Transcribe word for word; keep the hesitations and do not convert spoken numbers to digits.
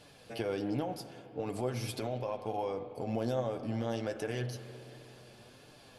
imminente. On le voit justement par rapport aux moyens humains et matériels